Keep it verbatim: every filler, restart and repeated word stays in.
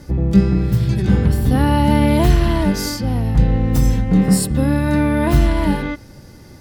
And on a thigh I sat with a spur